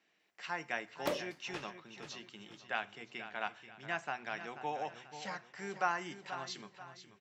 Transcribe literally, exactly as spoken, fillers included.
海外ごじゅうきゅうの国と地域に行った経験から、皆さんが旅行をひゃくばい楽しむ